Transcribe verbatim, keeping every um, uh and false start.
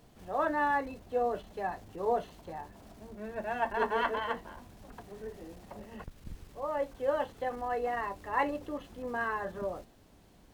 Ronaldi теща, теща. Ой, теща моя, калитушки мажет.